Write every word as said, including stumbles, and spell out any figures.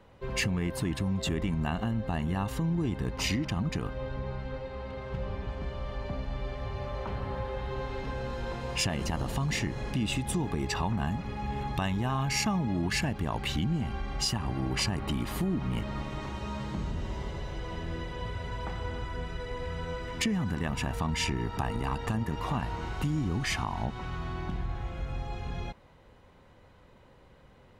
成为最终决定南安板鸭风味的执掌者。晒家的方式必须坐北朝南，板鸭上午晒表皮面，下午晒底腹面。这样的晾晒方式，板鸭干得快，滴油少。